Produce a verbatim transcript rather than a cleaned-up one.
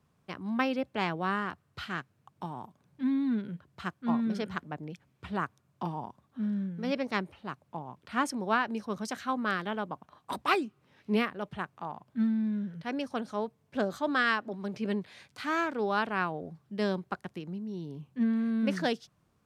เนี่ยไม่ได้แปลว่าผลักออกผลักออกไม่ใช่ผลักแบบนี้ผลักออกไม่ได้เป็นการผลักออกถ้าสมมติว่ามีคนเขาจะเข้ามาแล้วเราบอกออกไปเนี่ยเราผลักออกถ้ามีคนเขาเผลอเข้ามาบางทีมันถ้ารั้วเราเดิมปกติไม่มีไม่เคย